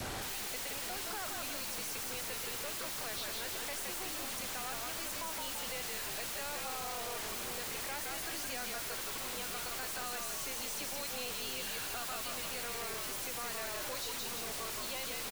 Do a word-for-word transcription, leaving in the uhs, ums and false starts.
Это не только бьюти-сегмент, это не только фэшн, это красивые люди, талантливые исполнители, это э, прекрасные друзья, которых у меня, как оказалось, не сегодня и во время первого фестиваля очень много. Я